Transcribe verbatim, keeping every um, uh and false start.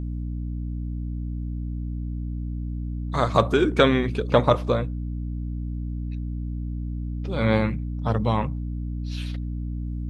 حطيت كم كم حرف طيب؟ تمام، أربعة.